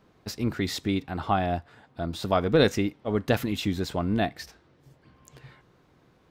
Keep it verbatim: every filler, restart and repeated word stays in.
increased speed and higher um, survivability, I would definitely choose this one next.